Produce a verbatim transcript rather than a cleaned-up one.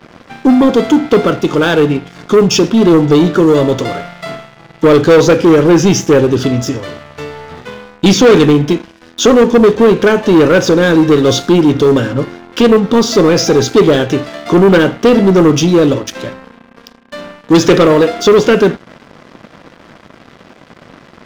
Un modo tutto particolare di concepire un veicolo a motore, qualcosa che resiste alle definizioni. I suoi elementi sono come quei tratti irrazionali dello spirito umano che non possono essere spiegati con una terminologia logica. Queste parole sono state